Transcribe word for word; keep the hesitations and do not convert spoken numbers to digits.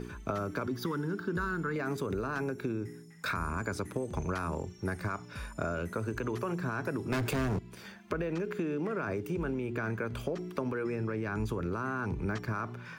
กับอีกส่วนหนึ่งก็คือด้านระยางส่วนล่างก็คือขากับสะโพกของเรานะครับก็คือกระดูกต้นขากระดูกหน้าแข้งประเด็นก็คือเมื่อไหร่ที่มันมีการกระทบตรงบริเวณระยางส่วนล่างนะครับ